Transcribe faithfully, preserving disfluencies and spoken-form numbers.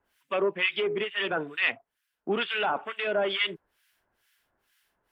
바로 벨기에 브뤼셀 방문에 우르슐라 폰데어라이엔